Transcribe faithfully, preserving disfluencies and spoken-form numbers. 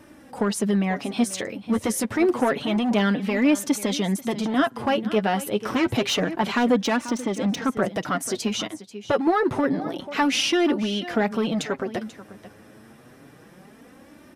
course of American history, with the Supreme Court handing down various decisions that do not quite give us a clear picture of how the justices interpret the Constitution. But more importantly, how should we correctly interpret the